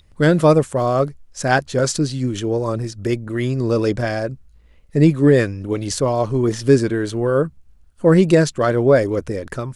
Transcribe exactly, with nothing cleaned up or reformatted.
Grandfather Frog sat just as usual on his big green lily pad, and he grinned when he saw who his visitors were, for he guessed right away what they had come